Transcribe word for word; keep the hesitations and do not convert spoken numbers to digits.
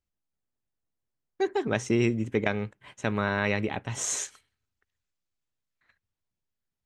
Masih dipegang sama yang di atas.